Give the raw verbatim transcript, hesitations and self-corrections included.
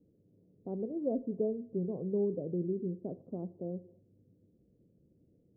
but many residents do not know that they live in such clusters.